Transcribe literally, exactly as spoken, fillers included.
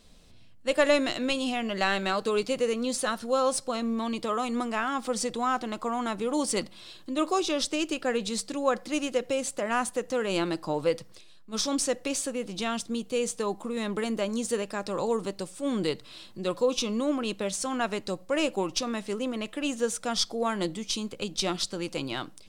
Dhe kalojmë me njëherë në lajme. Autoritetet e New South Wales po e monitorojnë më nga afër situatën e koronavirusit, ndërkohë që shteti ka regjistruar tridhjetë e pesë raste të reja me Covid. Më shumë se pesëdhjetë e gjashtë mijë teste u kryen brenda njëzet e katër orëve të fundit, ndërkohë që numri i personave të prekur që me fillimin e krizës ka shkuar në dyqind e gjashtëdhjetë e një.